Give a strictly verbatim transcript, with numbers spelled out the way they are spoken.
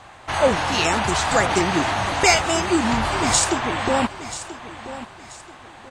Oh yeah, I'm distracting you. Batman, you, you stupid bum.